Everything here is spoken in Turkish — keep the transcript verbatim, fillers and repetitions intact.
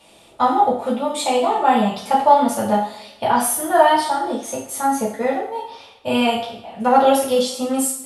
Ama okuduğum şeyler var yani kitap olmasa da. Ya aslında ben şu anda yüksek lisans yapıyorum ve e, daha doğrusu geçtiğimiz